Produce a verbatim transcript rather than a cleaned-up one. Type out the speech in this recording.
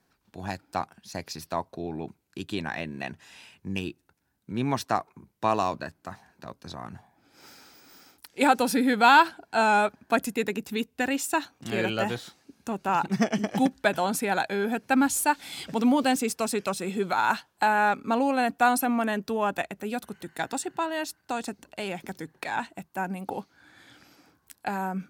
puhetta seksistä ole kuullut ikinä ennen, niin millaista palautetta te olette saaneet? Ihan tosi hyvää, öö, paitsi tietenkin Twitterissä. Yllätys. Tota, kuppet on siellä öyhöttämässä, mutta muuten siis tosi tosi hyvää. Ää, mä luulen, että tämä on semmoinen tuote, että jotkut tykkää tosi paljon ja toiset ei ehkä tykkää. Että on niinku, ää,